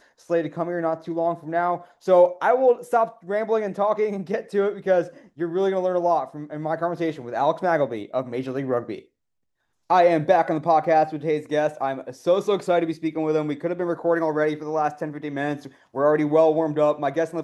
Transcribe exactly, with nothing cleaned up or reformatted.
slated to come here not too long from now. So I will stop rambling and talking and get to it because you're really going to learn a lot from in my conversation with Alex Magleby of Major League Rugby. I am back on the podcast with today's guest. I'm so, so excited to be speaking with him. We could have been recording already for the last ten, fifteen minutes. We're already well warmed up. My guest on the